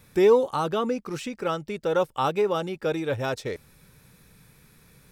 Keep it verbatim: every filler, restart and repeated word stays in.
તેઓ આગામી કૃષિ ક્રાંતિ તરફ આગેવાની કરી રહ્યા છે.